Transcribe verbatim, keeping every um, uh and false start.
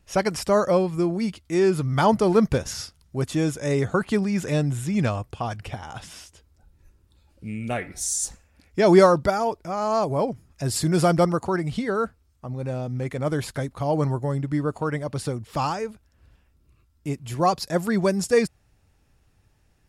Second star of the week is Mount Olympus, which is a Hercules and Xena podcast. Nice. Yeah, we are about, uh, well, as soon as I'm done recording here, I'm going to make another Skype call when we're going to be recording episode five. It drops every Wednesday.